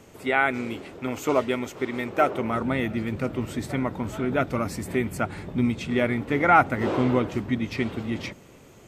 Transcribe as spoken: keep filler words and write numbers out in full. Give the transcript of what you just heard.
anni non solo abbiamo sperimentato, ma ormai è diventato un sistema consolidato, l'assistenza domiciliare integrata che coinvolge più di centodieci